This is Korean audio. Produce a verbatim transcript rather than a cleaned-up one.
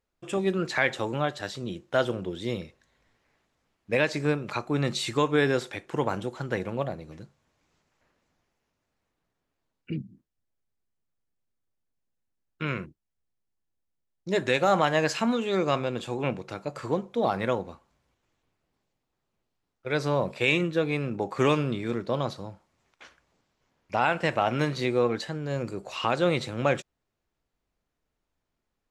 쪽에는 잘 적응할 자신이 있다 정도지, 내가 지금 갖고 있는 직업에 대해서 백 퍼센트 만족한다 이런 건 아니거든? 음. 근데 내가 만약에 사무직을 가면 적응을 못할까? 그건 또 아니라고 봐. 그래서 개인적인 뭐 그런 이유를 떠나서 나한테 맞는 직업을 찾는 그 과정이 정말